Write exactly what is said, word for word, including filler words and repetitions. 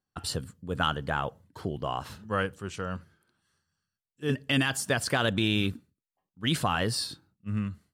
have without a doubt cooled off. Right, for sure. It, and, and that's that's got to be refis. Mm-hmm.